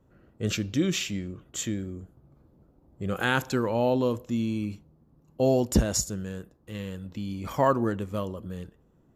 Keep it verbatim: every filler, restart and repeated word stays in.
introduce you to, you know, after all of the Old Testament and the hardware development